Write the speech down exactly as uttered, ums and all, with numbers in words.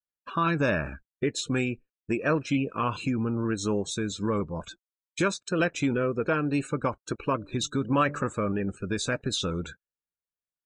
Hi there, it's me, the L G R Human Resources Robot. Just to let you know that Andy forgot to plug his good microphone in for this episode.